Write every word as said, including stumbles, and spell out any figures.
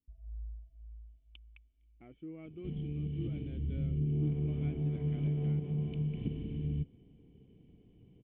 Afi woaɖo tsinuŋu ene ɖe xɔ xa dzi ɖekaɖeka.